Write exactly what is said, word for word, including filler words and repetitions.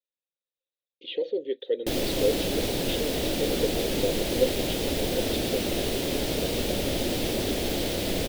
Ich hoffe, wir können das Deutsch-Lateinische auf eine gemeinsame Übersetzung herausfinden.